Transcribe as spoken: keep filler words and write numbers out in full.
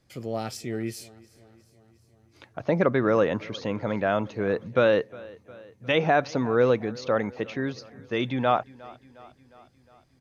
for the last series. I think it'll be really interesting coming down to it, but they have some really good starting pitchers. They do not